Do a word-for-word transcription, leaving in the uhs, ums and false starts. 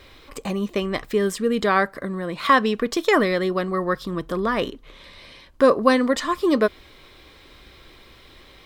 anything that feels really dark and really heavy, particularly when we're working with the light. But when we're talking about